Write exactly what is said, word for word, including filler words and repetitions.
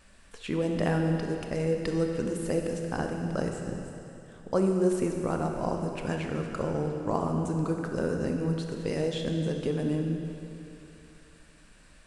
She went down into the cave to look for the safest hiding places, while Ulysses brought up all the treasure of gold, bronze, and good clothing which the Phaeacians had given him.